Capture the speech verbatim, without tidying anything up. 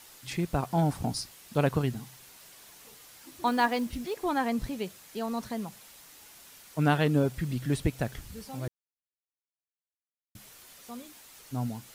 tués par an en France, dans la corrida. En arène publique ou en arène privée et en entraînement? En arène publique, le spectacle. deux cent mille? cent mille? Non, moins.